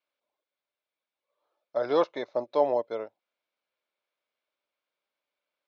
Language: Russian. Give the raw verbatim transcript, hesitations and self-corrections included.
алешка и фантом оперы